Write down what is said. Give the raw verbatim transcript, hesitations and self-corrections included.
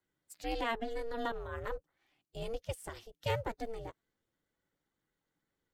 Chemistry ലാബിൽ നിന്നുള്ള മണം എനിക്ക് സഹിക്കാൻ പറ്റുന്നില്ല.